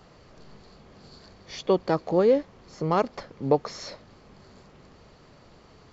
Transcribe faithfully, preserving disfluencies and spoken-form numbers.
что такое смарт бокс